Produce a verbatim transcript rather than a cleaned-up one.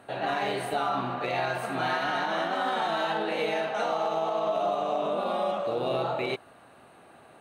đại som bẹt mà lia to tua pi